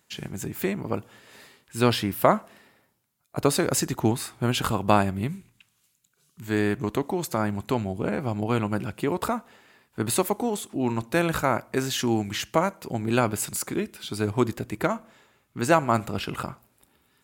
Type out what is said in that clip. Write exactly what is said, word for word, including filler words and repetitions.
שמזייפים, אבל זו השאיפה. אתה עושה, עשיתי קורס במשך ארבעה ימים, ובאותו קורס אתה עם אותו מורה, והמורה לומד להכיר אותך, ובסוף הקורס הוא נותן לך איזשהו משפט או מילה בסנסקריט, שזה הודית עתיקה, וזה המנטרה שלך.